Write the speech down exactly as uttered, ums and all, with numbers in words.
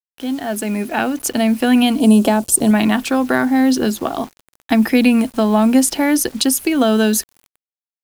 As I move out, and I'm filling in any gaps in my natural brow hairs as well. I'm creating the longest hairs just below those